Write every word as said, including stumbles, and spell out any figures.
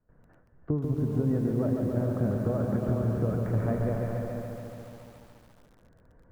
تظبط الدنيا دلوقتي، فاهم؟ سواء كشغل سواء كحاجة.